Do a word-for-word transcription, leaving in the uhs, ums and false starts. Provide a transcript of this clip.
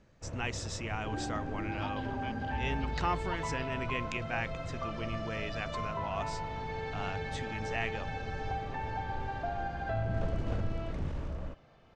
It's nice to see Iowa start one and oh in conference, and then again get back to the winning ways after that loss uh, to Gonzaga.